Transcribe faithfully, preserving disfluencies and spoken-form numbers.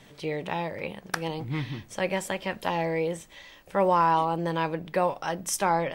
Dear Diary at the beginning. So I guess I kept diaries for a while, and then I would go, I'd start